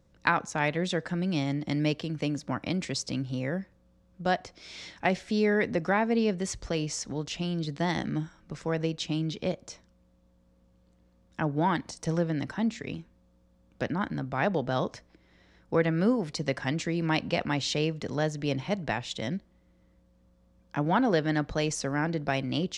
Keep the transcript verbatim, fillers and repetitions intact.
Outsiders are coming in and making things more interesting here, but I fear the gravity of this place will change them before they change it. I want to live in the country, but not in the Bible Belt, where to move to the country might get my shaved lesbian head bashed in. I want to live in a place surrounded by nature